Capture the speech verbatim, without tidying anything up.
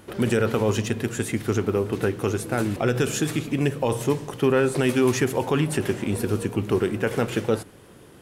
Będzie ratował życie tych wszystkich, którzy będą tutaj korzystali, ale też wszystkich innych osób, które znajdują się w okolicy tych instytucji kultury. I tak na przykład